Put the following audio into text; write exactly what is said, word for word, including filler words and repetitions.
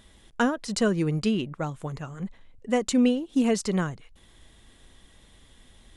I ought to tell you indeed, Ralph went on, that to me he has denied it.